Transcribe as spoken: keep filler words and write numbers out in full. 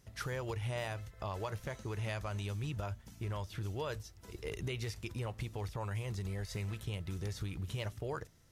trail would have, uh, what effect it would have on the amoeba, you know, through the woods. They just get, you know, people are throwing their hands in the air saying, we can't do this, we, we can't afford it.